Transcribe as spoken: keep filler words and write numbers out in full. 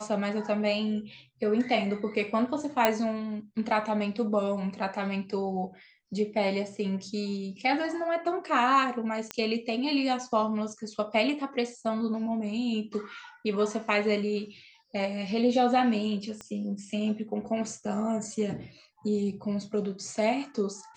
mas eu também eu entendo, porque quando você faz um, um tratamento bom, um tratamento de pele, assim, que, que às vezes não é tão caro, mas que ele tem ali as fórmulas que a sua pele está precisando no momento, e você faz ali é, religiosamente, assim, sempre com constância e com os produtos certos,